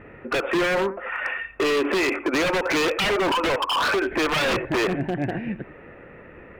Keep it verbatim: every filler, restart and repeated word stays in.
Eh, sí, digamos que algo conozco el tema este.